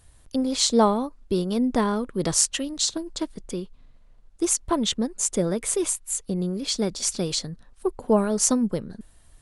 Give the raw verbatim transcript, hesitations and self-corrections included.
English law being endowed with a strange longevity, this punishment still exists in English legislation for quarrelsome women.